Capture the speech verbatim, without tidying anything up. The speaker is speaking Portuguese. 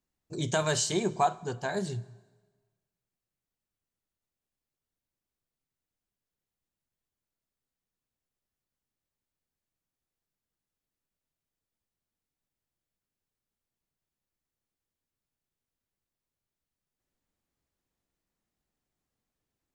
E tava cheio, quatro da tarde?